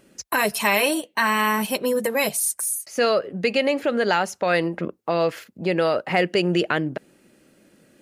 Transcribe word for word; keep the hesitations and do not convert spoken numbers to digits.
Okay, uh, hit me with the risks. So beginning from the last point of, you know, helping the unbanked,